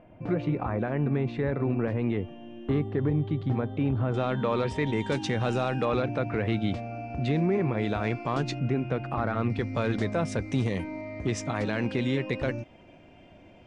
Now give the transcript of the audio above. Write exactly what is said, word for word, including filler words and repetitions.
कृषि आइलैंड में share room रहेंगे। एक केबिन की कीमत तीन हजार डॉलर से लेकर छह हजार डॉलर तक रहेगी, जिनमें महिलाएं पाँच दिन तक आराम के पल बिता सकती हैं। इस आइलैंड के लिए टिकट